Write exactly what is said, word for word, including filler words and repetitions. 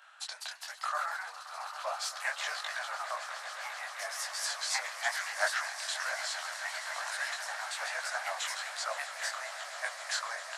Since the current will not bust, and just because our company has actually actual distress, the head of the household himself exclaimed, and exclaimed,